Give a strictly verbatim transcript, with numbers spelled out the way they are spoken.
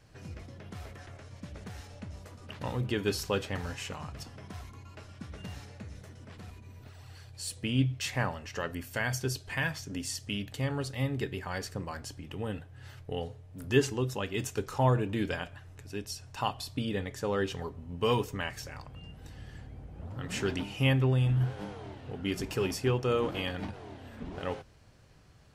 Why don't we give this sledgehammer a shot? Speed challenge. Drive the fastest past the speed cameras and get the highest combined speed to win. Well, this looks like it's the car to do that, because its top speed and acceleration were both maxed out. I'm sure the handling will be its Achilles heel, though, and that'll